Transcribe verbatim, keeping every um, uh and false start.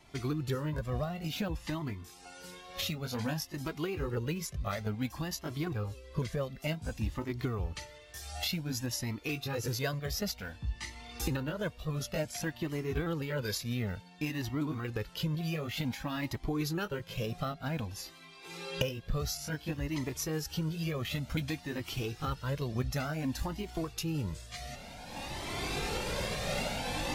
glue during a variety show filming. She was arrested but later released by the request of Yoongo, who felt empathy for the girl. She was the same age as his younger sister. In another post that circulated earlier this year, it is rumored that Kim Hyo-shin tried to poison other K-pop idols. A post circulating that says Kim Hyo-shin predicted a K-pop idol would die in twenty fourteen.